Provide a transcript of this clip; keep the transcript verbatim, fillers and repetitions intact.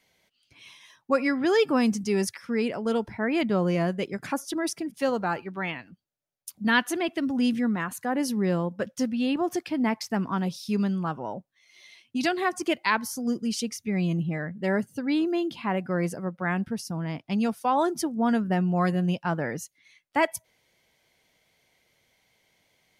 What you're really going to do is create a little pareidolia that your customers can feel about your brand. Not to make them believe your mascot is real, but to be able to connect them on a human level. You don't have to get absolutely Shakespearean here. There are three main categories of a brand persona, and you'll fall into one of them more than the others. That's